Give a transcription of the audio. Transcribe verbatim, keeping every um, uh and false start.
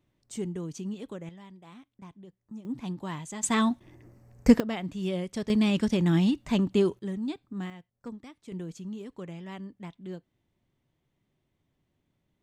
chuyển đổi chính nghĩa của Đài Loan đã đạt được những thành quả ra sao? Thưa các bạn, thì cho tới nay có thể nói thành tựu lớn nhất mà công tác chuyển đổi chính nghĩa của Đài Loan đạt được